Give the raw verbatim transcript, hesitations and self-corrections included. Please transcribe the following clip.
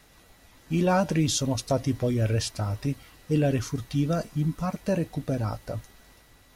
I ladri sono stati poi arrestati e la refurtiva in parte recuperata.